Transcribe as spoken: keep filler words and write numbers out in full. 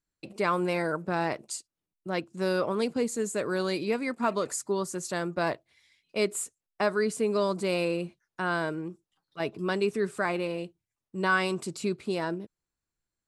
down there, but like the only places that really, you have your public school system, but it's every single day, um, like Monday through Friday, nine to two p.m.